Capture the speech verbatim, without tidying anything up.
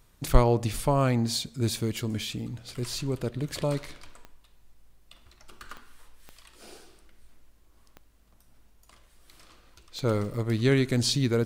file defines this virtual machine. So let's see what that looks like. So over here you can see that